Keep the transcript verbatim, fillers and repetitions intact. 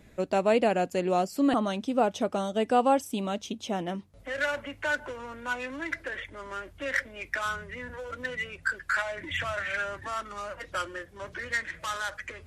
Օտավայր արածելու ասում է համայնքի վարչական ղեկավար Սիմա Չիչյանը։ Հեռադիտակ նայում ենք, տեսնում ենք տեխնիկան, զինվորների քայլ շարժ բանը, հետա մեզ մոտ իրենց պալատք